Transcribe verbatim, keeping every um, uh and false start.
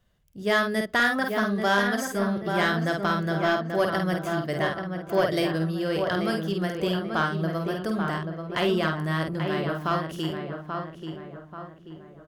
ꯌꯥꯝꯅ ꯇꯥꯡꯅ ꯐꯪꯕ ꯑꯃꯁꯨꯡ ꯌꯥꯝꯅ ꯄꯥꯝꯅꯕ ꯄꯣꯠ ꯑꯃ ꯊꯤꯕꯗ ꯄꯣꯠ ꯂꯩꯕ ꯃꯤꯑꯣꯏ ꯑꯃꯒꯤ ꯃꯇꯦꯡ ꯄꯥꯡꯂꯕ ꯃꯇꯨꯡꯗ ꯑꯩ ꯌꯥꯝꯅ ꯅꯨꯡꯉꯥꯏꯕ ꯐꯥꯎꯈꯤ꯫